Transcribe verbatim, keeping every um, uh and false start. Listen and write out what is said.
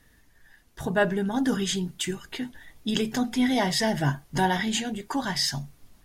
Probablement d'origine turque, il est enterré à Zava, dans la région du Khorassan.